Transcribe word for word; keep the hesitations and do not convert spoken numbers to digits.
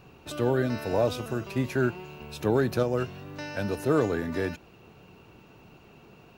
Historian, philosopher, teacher, storyteller, and a thoroughly engaged